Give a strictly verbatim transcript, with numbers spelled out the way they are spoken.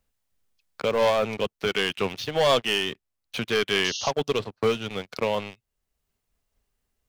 그러한 것들을 좀 심오하게 주제를 파고들어서 보여주는 그런